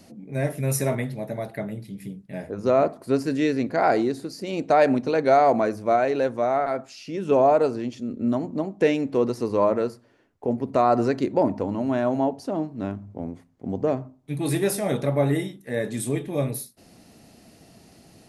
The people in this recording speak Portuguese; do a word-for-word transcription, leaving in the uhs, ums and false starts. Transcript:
né, financeiramente, matematicamente, enfim. É. Exato, porque vocês dizem, cara, isso sim, tá, é muito legal, mas vai levar X horas, a gente não, não tem todas essas horas computadas aqui. Bom, então não é uma opção, né? Vamos, vamos mudar. Inclusive, assim, ó, eu trabalhei é, dezoito anos